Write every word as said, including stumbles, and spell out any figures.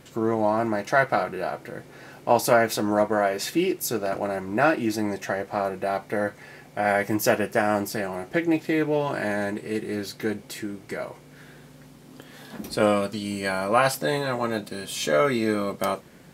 screw on my tripod adapter. Also, I have some rubberized feet so that when I'm not using the tripod adapter, uh, I can set it down, say on a picnic table, and it is good to go. So the uh, last thing I wanted to show you about